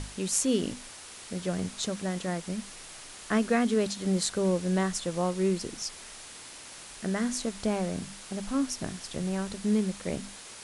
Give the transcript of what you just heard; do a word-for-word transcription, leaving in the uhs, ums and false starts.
"You see," rejoined Chauvelin dryly, "I graduated in the school of the master of all ruses, a master of daring, and a past master in the art of mimicry.